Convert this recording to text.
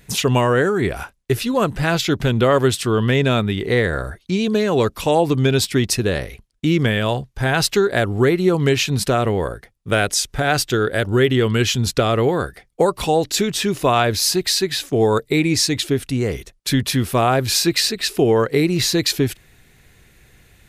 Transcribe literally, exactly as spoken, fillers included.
from our area. If you want Pastor Pendarvis to remain on the air, email or call the ministry today. Email pastor at radio missions dot org. That's pastor at radio missions dot org. Or call two two five, six six four, eight six five eight. two two five, six six four, eight six five eight.